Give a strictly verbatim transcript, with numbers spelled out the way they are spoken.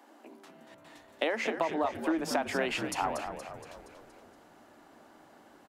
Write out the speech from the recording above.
Air should bubble up through the saturation tower.